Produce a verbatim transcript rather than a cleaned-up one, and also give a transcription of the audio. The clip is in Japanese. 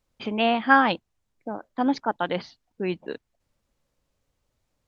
ですね。はい。じゃあ楽しかったです。クイズ。